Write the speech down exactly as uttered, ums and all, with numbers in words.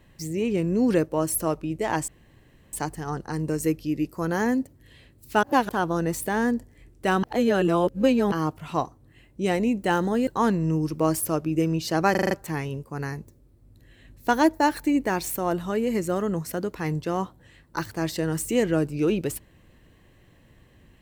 تجزیه نور بازتابیده از سطح آن اندازه گیری کنند، فقط توانستند دمای یا لابه ابرها، یعنی دمای آن نور بازتابیده می شود، تعیین کنند. فقط وقتی در سالهای هزار و نهصد و پنجاه اخترشناسی رادیویی به